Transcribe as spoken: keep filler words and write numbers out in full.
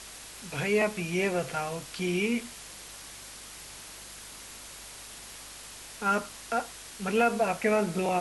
भाई आप ये बताओ कि आप अ, मतलब आपके पास दो